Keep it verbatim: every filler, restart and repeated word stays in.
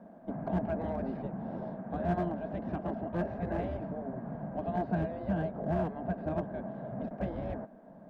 qui ne tend pas de les modifier. Vraiment, je sais que certains sont assez naïfs ou ont tendance à lire et croire, mais en fait, il faut savoir qu'ils se payaient